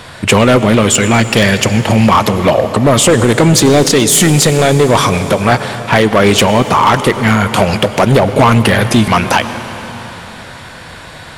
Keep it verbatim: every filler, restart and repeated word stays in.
咗咧委內瑞拉嘅總統馬杜羅。咁啊，雖然佢哋今次咧即係宣稱咧呢個行動咧係為咗打擊啊同毒品有關嘅一啲問題。